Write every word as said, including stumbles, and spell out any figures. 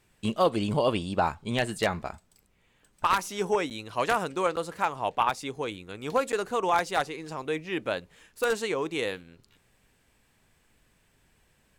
赢二比零或二比一吧，应该是这样吧。巴西会赢，好像很多人都是看好巴西会赢的。你会觉得克罗埃西亚其实这场对日本算是有点